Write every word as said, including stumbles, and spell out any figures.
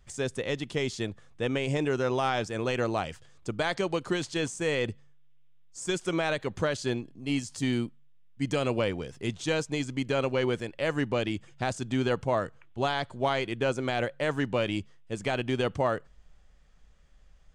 access to education that may hinder their lives in later life. To back up what Chris just said, systematic oppression needs to be done away with. It just needs to be done away with, and everybody has to do their part. Black, white, it doesn't matter. Everybody has got to do their part.